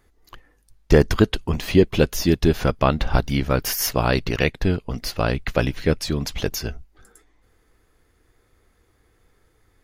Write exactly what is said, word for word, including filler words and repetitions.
Der Dritt- und Viertplatzierte Verband hat jeweils zwei direkte und zwei Qualifikationsplätze.